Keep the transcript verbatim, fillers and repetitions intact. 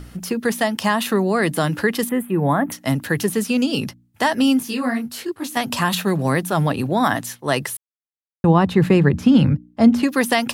two percent cash rewards on purchases you want and purchases you need. That means you earn two percent cash rewards on what you want, like to watch your favorite team, and two percent